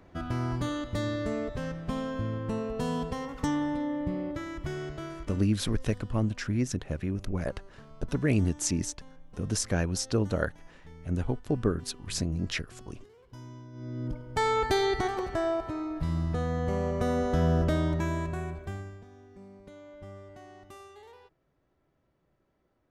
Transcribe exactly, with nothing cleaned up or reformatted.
The leaves were thick upon the trees and heavy with wet, but the rain had ceased, though the sky was still dark, and the hopeful birds were singing cheerfully.